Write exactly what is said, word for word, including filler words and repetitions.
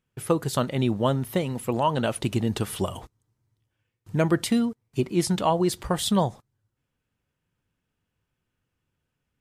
to focus on any one thing for long enough to get into flow. Number two, it isn't always personal.